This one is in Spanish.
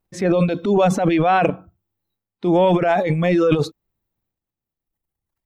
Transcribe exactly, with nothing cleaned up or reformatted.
donde tú vas a avivar tu obra en medio de los